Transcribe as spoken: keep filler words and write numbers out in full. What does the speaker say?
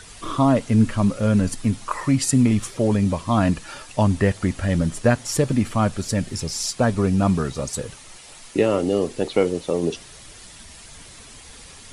high-income earners increasingly falling behind on debt repayments. That seventy-five percent is a staggering number, as I said. Yeah, no, thanks for having us on, Mister